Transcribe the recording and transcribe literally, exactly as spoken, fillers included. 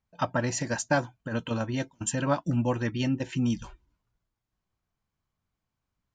Aparece gastado, pero todavía conserva un borde bien definido.